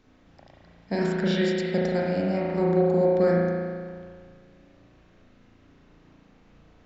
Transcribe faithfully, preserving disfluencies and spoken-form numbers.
Расскажи стихотворение про букву «П».